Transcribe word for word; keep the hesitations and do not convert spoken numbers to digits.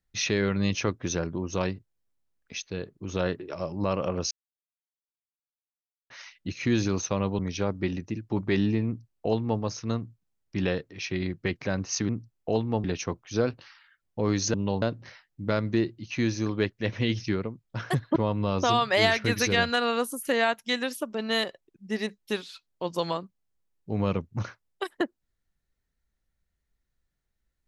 Şey örneği çok güzeldi. Uzay işte uzaylar arası iki yüz yıl sonra bulunmayacağı belli değil. Bu bellinin olmamasının bile şeyi beklentisinin olmama bile çok güzel. O yüzden ben, ben bir iki yüz yıl beklemeye gidiyorum. Çıkmam lazım. Tamam, eğer Görüşmek üzere. gezegenler arası seyahat gelirse beni dirilttir o zaman. Umarım.